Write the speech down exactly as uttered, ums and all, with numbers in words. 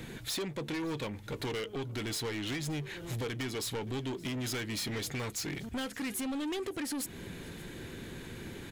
всем патриотам, которые отдали свои жизни в борьбе за свободу и независимость нации. На открытии монумента присутствует